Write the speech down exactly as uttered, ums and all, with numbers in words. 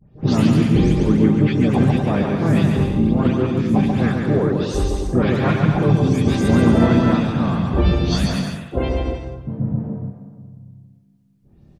When you repeat a multiply frame, you want to go through the entire course. Go to happy code news one oh one dot com.